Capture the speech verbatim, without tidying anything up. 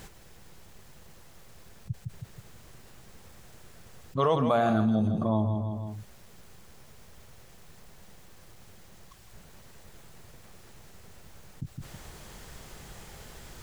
اوروبا يعني عموما اه.